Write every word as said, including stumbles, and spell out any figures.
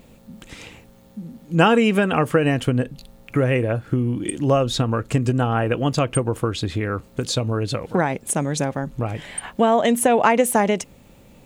not even our friend Antoinette Grajeda, who loves summer, can deny that once October first is here, that summer is over. Right. Summer's over. Right. Well, and so I decided